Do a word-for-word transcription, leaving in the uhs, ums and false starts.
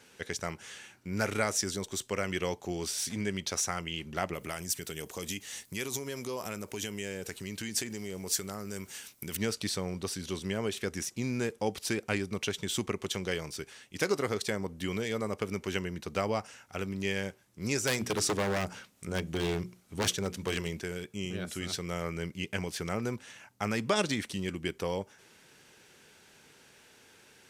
jakaś tam narracja w związku z porami roku, z innymi czasami, bla, bla, bla, nic mnie to nie obchodzi. Nie rozumiem go, ale na poziomie takim intuicyjnym i emocjonalnym wnioski są dosyć zrozumiałe, świat jest inny, obcy, a jednocześnie super pociągający. I tego trochę chciałem od Duny i ona na pewnym poziomie mi to dała, ale mnie nie zainteresowała jakby właśnie na tym poziomie intu- intuicjonalnym i emocjonalnym, a najbardziej w kinie lubię to,